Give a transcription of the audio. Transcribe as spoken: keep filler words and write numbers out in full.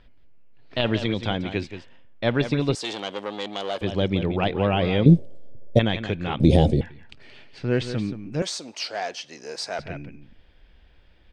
Every, every single time, time because, because every, every single decision I've ever made in my life has led me to right where I am, and I could not be happier. So there's, there's some there's some tragedy that's happened